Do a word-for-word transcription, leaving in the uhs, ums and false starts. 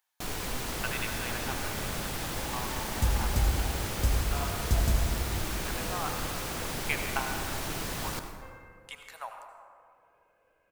เก็บตังค์กินขนม